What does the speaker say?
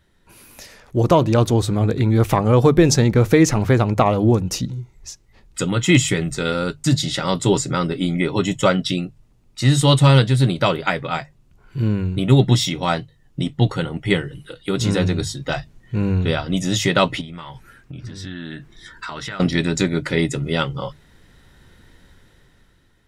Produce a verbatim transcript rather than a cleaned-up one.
我到底要做什么样的音乐，反而会变成一个非常非常大的问题。怎么去选择自己想要做什么样的音乐，或去专精？其实说穿了，就是你到底爱不爱。嗯，你如果不喜欢，你不可能骗人的，尤其在这个时代。嗯，对啊，你只是学到皮毛，你只是好像觉得这个可以怎么样哦。